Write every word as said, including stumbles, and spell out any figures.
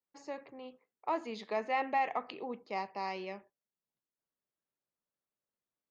szökni, az is gazember, aki útját állja.